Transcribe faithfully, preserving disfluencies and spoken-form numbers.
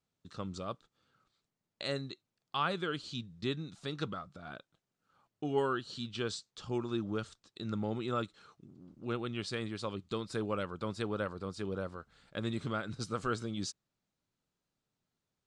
comes up, and either he didn't think about that, or he just totally whiffed in the moment. You know, like when, when you're saying to yourself, like, don't say whatever, don't say whatever, don't say whatever. And then you come out and this is the first thing you say.